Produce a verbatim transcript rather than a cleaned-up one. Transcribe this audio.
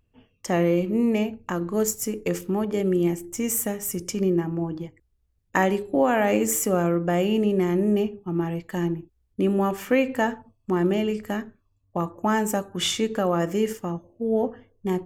tarehe nne Agosti elfu moja mia tisa sitini na moja. Alikuwa rais wa arobaini na nne wa Marekani. Ni Mwafrika Mwamerika wa kwanza kushika wadhifa huo na